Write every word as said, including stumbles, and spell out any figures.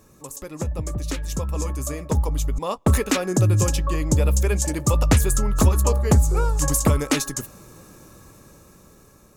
Was Battle Rap, damit ich endlich mal paar Leute sehen, doch komm ich mit Ma. Red rein in deine deutsche Gegend, ja da fährt dir den Watter, als wärst du ein Kreuzworträtsel. Du bist keine echte Gefahr.